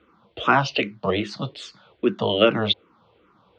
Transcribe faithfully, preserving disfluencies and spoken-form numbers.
plastic bracelets with the letters